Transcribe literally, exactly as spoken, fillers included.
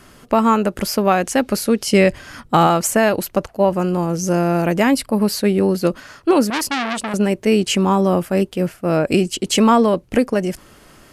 Пропаганда просуває. Це, по суті, все успадковано з Радянського Союзу. Ну, звісно, можна знайти і чимало фейків, і чимало прикладів